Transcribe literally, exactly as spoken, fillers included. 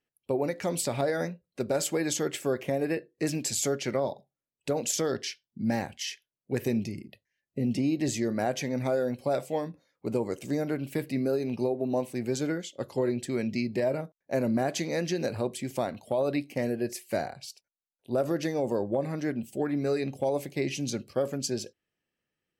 But when it comes to hiring, the best way to search for a candidate isn't to search at all. Don't search, match with Indeed. Indeed is your matching and hiring platform with over three hundred fifty million global monthly visitors, according to Indeed data, and a matching engine that helps you find quality candidates fast. Leveraging over one hundred forty million qualifications and preferences